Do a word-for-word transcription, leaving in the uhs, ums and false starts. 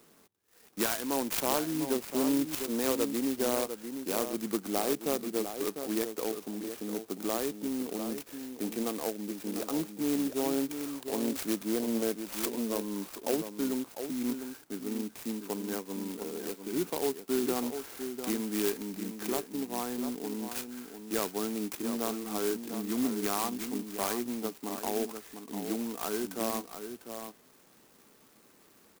Ja, Emma und Charlie, das sind mehr oder weniger ja, so die Begleiter, die das Projekt auch so ein bisschen mit begleiten und den Kindern auch ein bisschen die Angst nehmen sollen. Und wir gehen mit unserem Ausbildungsteam, wir sind ein Team von mehreren äh, Erste-Hilfe-Ausbildern, gehen wir in die Klassen rein und ja, wollen den Kindern halt in jungen Jahren schon zeigen, dass man auch im jungen Alter